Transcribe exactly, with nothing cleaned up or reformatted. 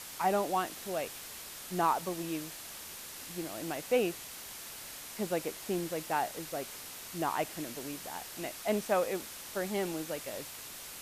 I don't want to like not believe, you know, in my faith, because like it seems like that is like, no, I couldn't believe that. And, it, and so it, for him was like a